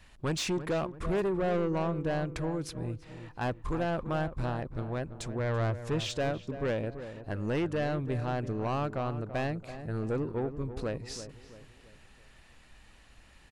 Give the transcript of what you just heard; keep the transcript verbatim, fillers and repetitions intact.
When she'd got pretty well along down towards me, I put out my pipe and went to where I fished out the bread and lay down behind a log on the bank in a little open place.